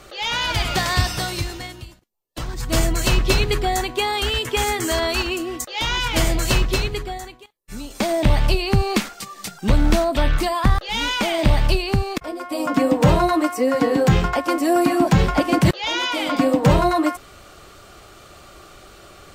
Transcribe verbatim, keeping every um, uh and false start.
I can do you